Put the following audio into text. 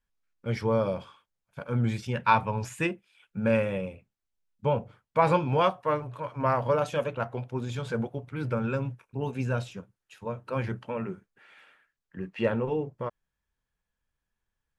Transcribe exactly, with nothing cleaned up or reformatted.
un joueur, enfin, un musicien avancé, mais bon, par exemple, moi, par exemple, quand- ma relation avec la composition, c'est beaucoup plus dans l'improvisation. Tu vois, quand je prends le, le piano,